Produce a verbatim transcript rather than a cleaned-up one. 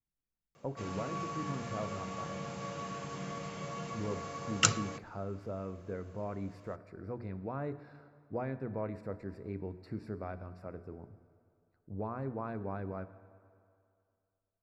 Okay, why is the three-pointed child not fine? Well, because of their body structures. Okay, and why, why aren't their body structures able to survive outside of the womb? Why, why, why, why?